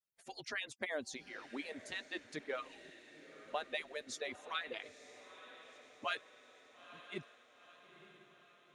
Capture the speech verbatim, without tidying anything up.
Full transparency here. We intended to go Monday, Wednesday, Friday, but it